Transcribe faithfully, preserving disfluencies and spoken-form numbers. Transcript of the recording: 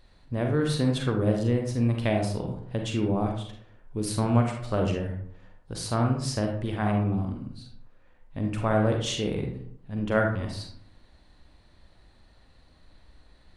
Never since her residence in the castle had she watched with so much pleasure the sun set behind the mountains, and twilight shade and darkness